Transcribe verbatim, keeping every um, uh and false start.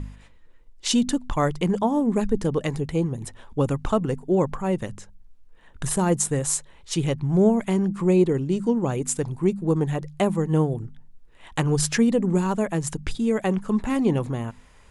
She took part in all reputable entertainment, whether public or private. Besides this, she had more and greater legal rights than Greek women had ever known, and was treated rather as the peer and companion of man.